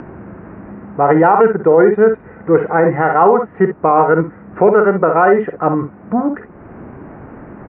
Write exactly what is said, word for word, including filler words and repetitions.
Variabel bedeutet, durch einen herausziebbaren vorderen Bereich am Bug